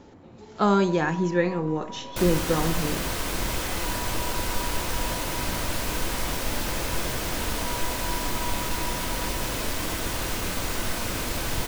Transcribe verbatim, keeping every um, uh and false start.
Uh yeah, he's wearing a watch. He has brown hair.